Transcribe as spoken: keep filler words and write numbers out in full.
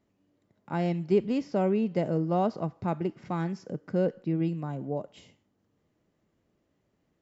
I am deeply sorry that a loss of public funds occurred during my watch